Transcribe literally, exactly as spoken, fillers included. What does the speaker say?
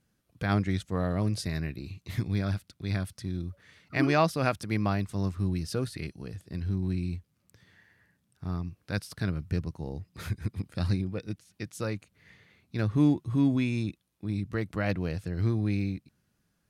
boundaries for our own sanity. We have to, we have to, and we also have to be mindful of who we associate with and who we. Um, that's kind of a biblical value, but it's it's like, you know, who who we we break bread with, or who we